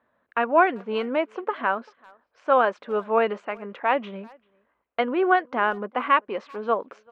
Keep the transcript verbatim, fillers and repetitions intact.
I warned the inmates of the house, so as to avoid a second tragedy, and we went down with the happiest results.